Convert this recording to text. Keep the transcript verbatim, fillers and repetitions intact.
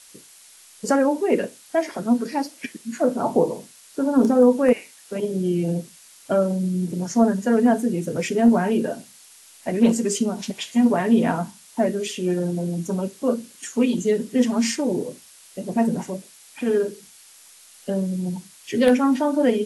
交流会的，但是好像不太算是社团活动，就是那种交流会，所以嗯，怎么说呢？交流一下自己怎么时间管理的，哎，有点记不清了，时间管理啊，还有就是怎么做处理一些日常事务，哎，我该怎么说？是嗯，实际上商商科的一